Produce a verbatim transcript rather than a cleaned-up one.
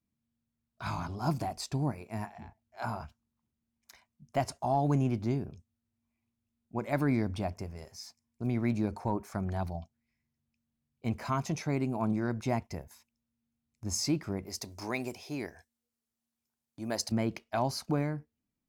Oh, I love that story. Uh, uh, that's all we need to do, whatever your objective is. Let me read you a quote from Neville. In concentrating on your objective, the secret is to bring it here. You must make elsewhere